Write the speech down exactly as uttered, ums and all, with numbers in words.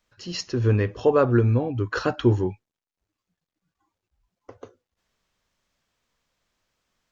L'artiste venait probablement de Kratovo.